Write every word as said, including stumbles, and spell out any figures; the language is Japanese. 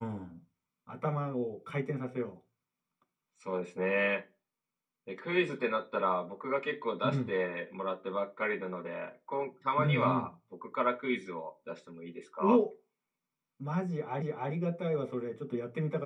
うん。頭を回転させよそうですね。で、クイズってなったら僕が結構出う。うしん。てもらってばっかりなので、こん、たまうんにはうん。僕からクイズを出してもいいですか？お、マジあり、ありがたいわ、それ。ちょっとやってみたかった。